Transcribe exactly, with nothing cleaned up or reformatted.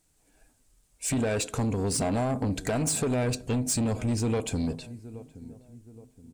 Vielleicht kommt Rosanna und ganz vielleicht bringt sie noch Lieselotte mit.